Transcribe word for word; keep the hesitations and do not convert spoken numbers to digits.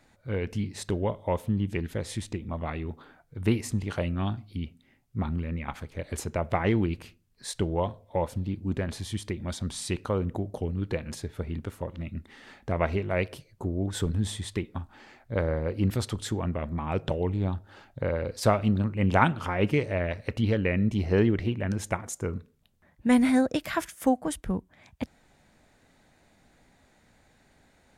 De store offentlige velfærdssystemer var jo væsentligt ringere i mange lande i Afrika. Altså der var jo ikke store offentlige uddannelsessystemer, som sikrede en god grunduddannelse for hele befolkningen. Der var heller ikke gode sundhedssystemer. Uh, infrastrukturen var meget dårligere. Uh, så en, en lang række af, af de her lande, de havde jo et helt andet startsted. Man havde ikke haft fokus på, at